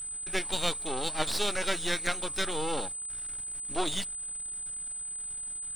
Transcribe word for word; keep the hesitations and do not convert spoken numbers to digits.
될 것 같고, 앞서 내가 이야기한 것대로 뭐 이